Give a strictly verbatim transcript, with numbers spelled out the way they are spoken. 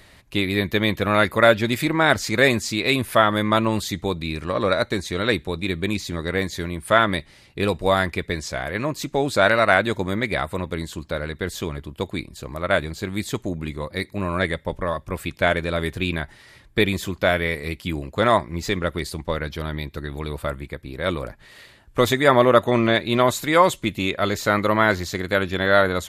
che evidentemente non ha il coraggio di firmarsi. Renzi è infame ma non si può dirlo. Allora attenzione, lei può dire benissimo che Renzi è un infame e lo può anche pensare, non si può usare la radio come megafono per insultare le persone, tutto qui. Insomma, la radio è un servizio pubblico e uno non è che può approfittare della vetrina per insultare eh, chiunque, no? Mi sembra questo un po' il ragionamento che volevo farvi capire. Allora, proseguiamo allora con i nostri ospiti. Alessandro Masi, segretario generale della